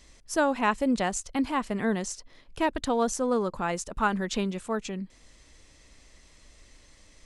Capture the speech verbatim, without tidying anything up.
So, half in jest and half in earnest, Capitola soliloquized upon her change of fortune.